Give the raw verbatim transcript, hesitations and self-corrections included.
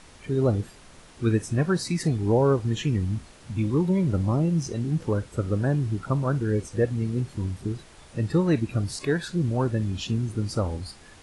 True life, with its never-ceasing roar of machinery, bewildering the minds and intellects of the men who come under its deadening influences, until they become scarcely more than machines themselves,